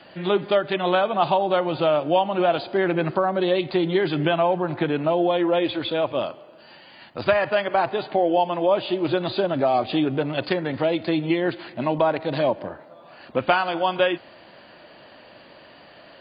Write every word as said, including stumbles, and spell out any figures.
In Luke thirteen eleven, I hold there was a woman who had a spirit of infirmity eighteen years and bent over and could in no way raise herself up. The sad thing about this poor woman was she was in the synagogue. She had been attending for eighteen years and nobody could help her. But finally one day,